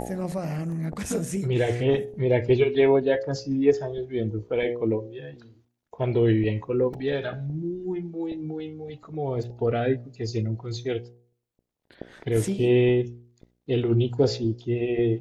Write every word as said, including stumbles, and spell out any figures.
se me afadan, una cosa así. Mira que, mira que yo llevo ya casi diez años viviendo fuera de Colombia y cuando vivía en Colombia era muy, muy, muy, muy como esporádico que hacían un concierto. Creo Sí, que el único así que,